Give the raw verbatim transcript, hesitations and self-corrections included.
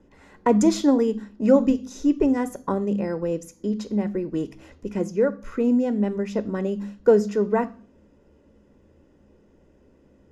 Additionally, you'll be keeping us on the airwaves each and every week because your premium membership money goes direct